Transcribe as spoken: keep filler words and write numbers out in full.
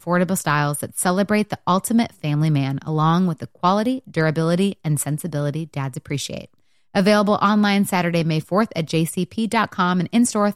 affordable styles that celebrate the ultimate family man, along with the quality, durability, and sensibility dads appreciate. Available online Saturday, May fourth at j c p dot com and in-store